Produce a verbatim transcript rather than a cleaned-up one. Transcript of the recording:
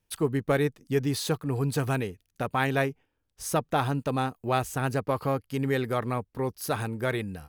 यसको विपरीत, यदि सक्नुहुन्छ भने, तपाईँलाई सप्ताहन्तमा वा साँझपख किनमेल गर्न प्रोत्साहन गरिन्न।